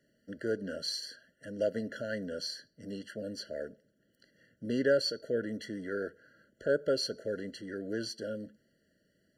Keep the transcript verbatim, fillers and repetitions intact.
and goodness and loving kindness in each one's heart. Meet us according to your purpose, according to your wisdom,